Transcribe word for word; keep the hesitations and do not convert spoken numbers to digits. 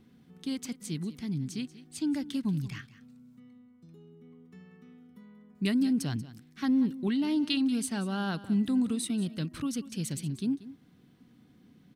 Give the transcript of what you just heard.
깨찾지 못하는지 생각해 봅니다. 몇 년 전 한 온라인 게임 회사와 공동으로 수행했던 프로젝트에서 생긴